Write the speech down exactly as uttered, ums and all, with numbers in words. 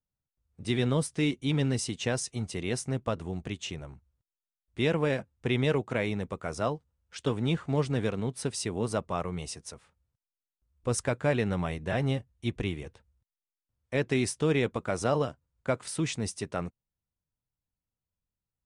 девяностые именно сейчас интересны по двум причинам. Первое, пример Украины показал, что в них можно вернуться всего за пару месяцев. Поскакали на Майдане, и привет. Эта история показала, как в сущности танк